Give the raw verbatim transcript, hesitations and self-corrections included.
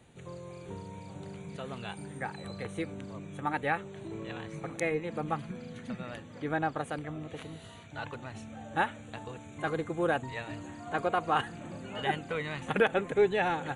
Insyaallah enggak. Enggak. Oke, sip. Semangat ya. Ya, Mas. Oke, ini Bambang. Gimana perasaan kamu tes ini? Takut, Mas. Hah? Takut. Takut di kuburan? Iya, Mas. Takut apa? Ada hantunya, Mas. Ada hantunya.